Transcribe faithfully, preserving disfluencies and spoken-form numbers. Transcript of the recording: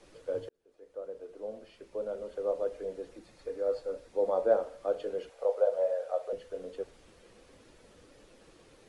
pe aceste sectoare de drum și până nu se va face o investiție serioasă vom avea aceleși probleme atunci când încep